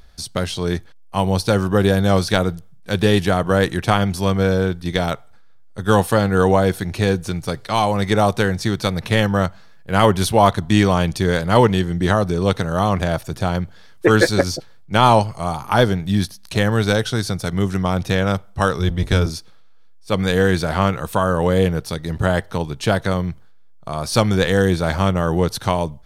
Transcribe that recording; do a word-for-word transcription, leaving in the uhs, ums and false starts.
especially almost everybody I know has got a, a day job, right? Your time's limited. You got a girlfriend or a wife and kids, and it's like, oh, I want to get out there and see what's on the camera. And I would just walk a beeline to it, and I wouldn't even be hardly looking around half the time. Versus now, uh, I haven't used cameras actually since I moved to Montana, partly because some of the areas I hunt are far away and it's like impractical to check them. Uh, some of the areas I hunt are what's called